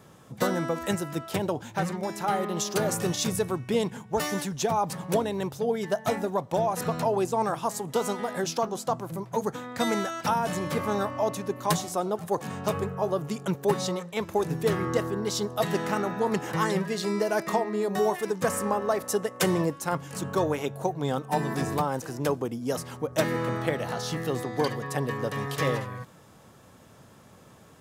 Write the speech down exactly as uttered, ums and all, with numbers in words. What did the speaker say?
Burning both ends of the candle has her more tired and stressed than she's ever been. Working two jobs, one an employee, the other a boss, but always on her hustle. Doesn't let her struggle stop her from overcoming the odds and giving her all to the cause she signed up for. Helping all of the unfortunate and poor, the very definition of the kind of woman I envision that I call me a more for the rest of my life till the ending of time. So go ahead, quote me on all of these lines, cause nobody else will ever compare to how she fills the world with tender love and care.